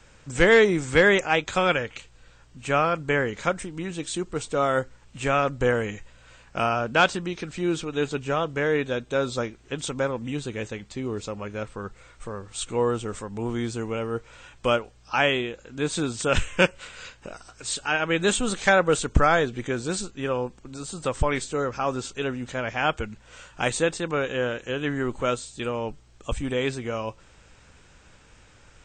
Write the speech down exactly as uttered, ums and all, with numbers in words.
Very, very iconic John Barry, country music superstar John Barry. Uh, not to be confused with, there's a John Barry that does like instrumental music, I think, too, or something like that for, for scores or for movies or whatever. But I, this is, uh, I mean, this was kind of a surprise because this is, you know, this is a funny story of how this interview kind of happened. I sent him an interview request, you know, a few days ago.